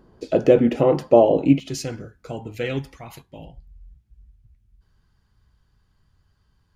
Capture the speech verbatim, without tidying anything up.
a debutante ball each December called the Veiled Prophet Ball.